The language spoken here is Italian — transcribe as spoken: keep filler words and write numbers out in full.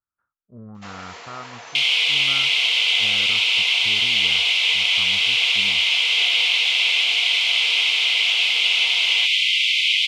una famosissima eh, rosticceria, un famosissimo